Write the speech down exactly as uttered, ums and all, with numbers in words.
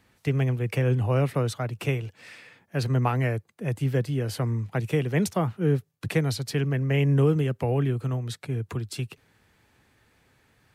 det, man vil kalde en højrefløjsradikal. Altså med mange af, af de værdier, som Radikale Venstre øh, bekender sig til, men med en noget mere borgerlig økonomisk øh, politik.